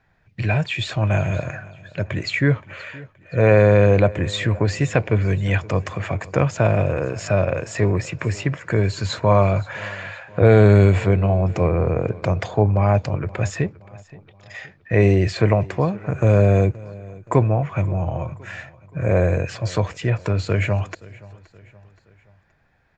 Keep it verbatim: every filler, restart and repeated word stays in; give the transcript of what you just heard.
Là, tu sens la, la blessure. Euh, la blessure aussi, ça peut venir d'autres facteurs. Ça, ça, c'est aussi possible que ce soit euh, venant de- d'un trauma dans le passé. Et selon toi, euh, comment vraiment euh, s'en sortir de ce genre